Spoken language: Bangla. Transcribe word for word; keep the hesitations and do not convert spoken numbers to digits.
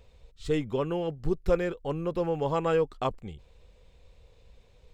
সেই গণঅভ্যুত্থানের অন্যতম মহানায়ক আপনি